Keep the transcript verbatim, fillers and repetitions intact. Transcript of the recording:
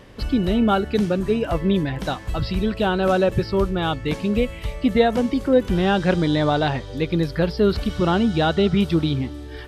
उसकी नई मालकिन बन गई अवनी मेहता। अब सीरियल के आने वाले एपिसोड में आप देखेंगे कि दयावंती को एक नया घर मिलने वाला है, लेकिन इस घर से उसकी पुरानी यादें भी जुड़ी हैं।